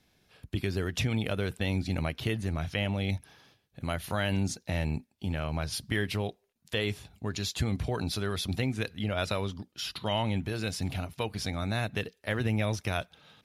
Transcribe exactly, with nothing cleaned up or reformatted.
because there were too many other things, you know, my kids and my family and my friends and, you know, my spiritual faith were just too important. So there were some things that, you know, as I was strong in business and kind of focusing on that, that everything else got